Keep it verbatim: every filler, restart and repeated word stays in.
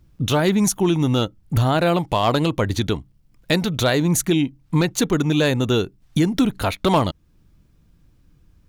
Driving സ്കൂളിൽ നിന്ന് ധാരാളം പാഠങ്ങൾ പഠിച്ചിട്ടും എന്റെ ഡ്രൈവിംഗ് സ്കിൽ മെച്ചപ്പെടുന്നില്ല എന്നത് എന്തൊരു കഷ്ടമാണ്.